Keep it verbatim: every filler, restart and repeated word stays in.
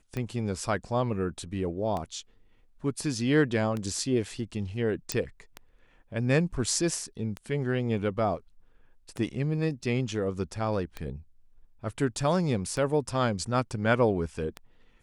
thinking the cyclometer to be a watch, puts his ear down to see if he can hear it tick, and then persists in fingering it about, to the imminent danger of the tally pin. After telling him several times not to meddle with it,